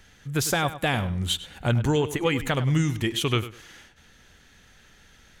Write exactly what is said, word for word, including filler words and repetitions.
the South Downs and brought it, well, you've kind of moved it sort of